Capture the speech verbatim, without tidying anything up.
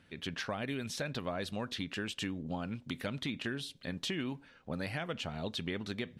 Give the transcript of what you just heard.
to try to incentivize more teachers to, one, become teachers, and two, when they have a child, to be able to get